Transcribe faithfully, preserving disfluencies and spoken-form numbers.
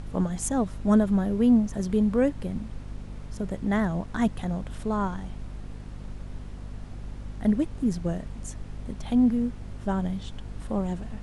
For myself, one of my wings has been broken, so that now I cannot fly." And with these words, the Tengu vanished forever.